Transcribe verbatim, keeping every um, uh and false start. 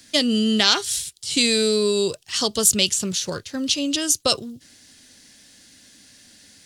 enough to help us make some short-term changes, but